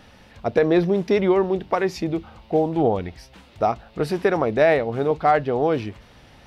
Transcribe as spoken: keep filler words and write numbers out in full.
Até mesmo o interior muito parecido com o do Onix, tá? Para vocês terem uma ideia, o Renault Kardian hoje